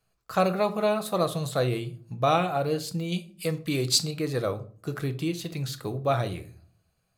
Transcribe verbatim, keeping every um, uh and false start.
खारग्राफोरा सरासनस्रायै बा आरो स्नि एम पी एच नि गेजेराव गोख्रैथि सेटिंसखौ बाहायो।